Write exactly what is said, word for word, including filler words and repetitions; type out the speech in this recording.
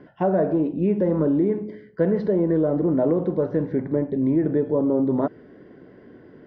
ಹಾಗಾಗಿ ಈ ಟೈಮಲ್ಲಿ ಕನಿಷ್ಠ ಏನಿಲ್ಲ ಅಂದರೂ ನಲವತ್ತು ಪರ್ಸೆಂಟ್ ಫಿಟ್ಮೆಂಟ್ ನೀಡಬೇಕು ಅನ್ನೋ ಒಂದು